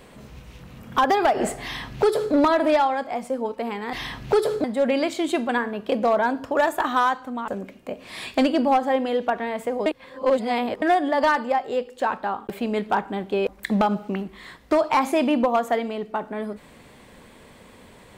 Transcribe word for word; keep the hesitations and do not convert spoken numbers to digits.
Otherwise कुछ मर्द या औरत ऐसे होते हैं ना, कुछ जो रिलेशनशिप बनाने के दौरान थोड़ा सा हाथ मार पसंद करते हैं, यानी कि बहुत सारे मेल पार्टनर ऐसे होते हैं, उन्होंने लगा दिया एक चाटा फीमेल पार्टनर के बम्प में, तो ऐसे भी बहुत सारे मेल पार्टनर होते हैं।